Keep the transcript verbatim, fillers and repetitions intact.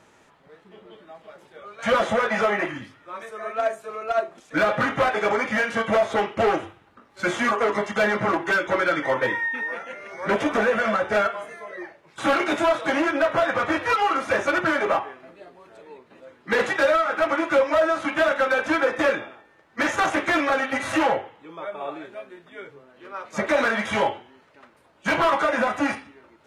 Tu as soi-disant une église. La plupart des Gabonais qui viennent chez toi sont pauvres. C'est sur eux que tu gagnes un peu le gain comme dans les corbeilles. Mais tu te lèves un matin, celui que tu vas soutenir n'a pas les papiers, tout le monde le sait, ça n'est plus un débat. Mais tu te lèves un matin pour dire que moi je soutiens la candidature de tel. Mais ça c'est quelle malédiction? C'est quelle malédiction? Je prends le cas des artistes.